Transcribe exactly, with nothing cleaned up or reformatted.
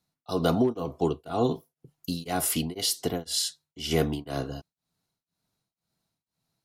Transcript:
Al damunt el portal hi ha finestres geminades.